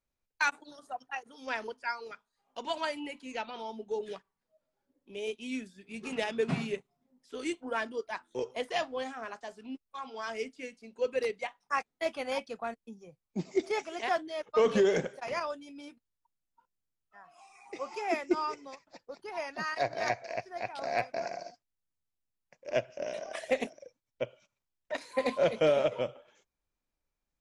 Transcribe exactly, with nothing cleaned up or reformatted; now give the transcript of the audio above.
After sometimes one more town. About one naked mamma go one. May use you get there so you could do that. Except one hand that has no one in Kobe. I take an egg one year. Take a little name. Okay. I only me. Okay, no, no. Okay, now.